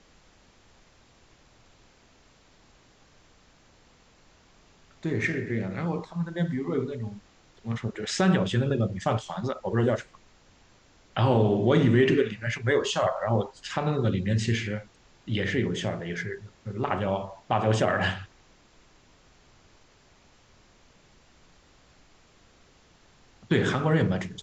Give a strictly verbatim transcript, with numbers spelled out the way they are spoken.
对，是这样的。然后他们那边比如说有那种怎么说，就是三角形的那个米饭团子，我不知道叫什么。然后我以为这个里面是没有馅儿的，然后它那个里面其实也是有馅儿的，也是辣椒辣椒馅儿的。对，韩国人也蛮吃。